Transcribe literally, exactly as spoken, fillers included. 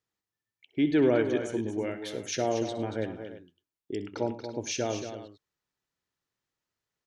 He derived it from the works of Charles Marelle in Comte of Chasles.